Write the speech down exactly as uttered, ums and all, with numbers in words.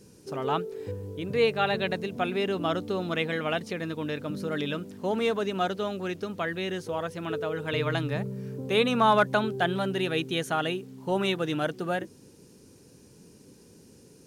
சொல்லலாம். இன்றைய காலகட்டத்தில் பல்வேறு மருத்துவ முறைகள் வளர்ச்சியடைந்து கொண்டிருக்கும் சூழலிலும் ஹோமியோபதி மருத்துவம் குறித்தும் பல்வேறு சுவாரஸ்யமான தகவல்களை வழங்க தேனி மாவட்டம் தன்வந்திரி வைத்தியசாலை ஹோமியோபதி மருத்துவர்